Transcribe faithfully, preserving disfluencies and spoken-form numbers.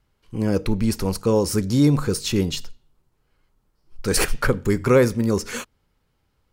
это убийство, он сказал «The game has changed». То есть как бы игра изменилась.